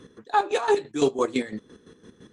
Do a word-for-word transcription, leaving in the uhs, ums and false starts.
Y'all hit Billboard here in